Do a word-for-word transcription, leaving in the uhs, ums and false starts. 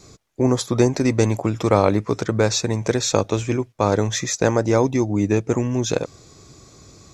Uno studente di beni culturali potrebbe essere interessato a sviluppare un sistema di audioguide per un museo.